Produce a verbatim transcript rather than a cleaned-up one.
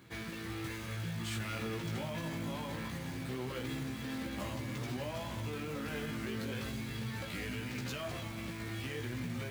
Try to walk away on the water every day, getting dark, getting late.